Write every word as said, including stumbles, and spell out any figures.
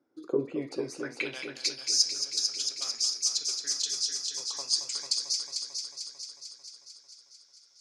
computers.